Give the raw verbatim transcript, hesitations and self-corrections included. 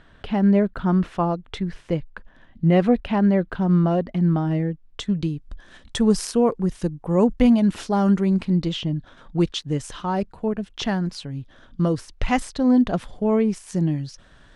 can there come fog too thick, never can there come mud and mire too deep, to assort with the groping and floundering condition which this high court of chancery, most pestilent of hoary sinners,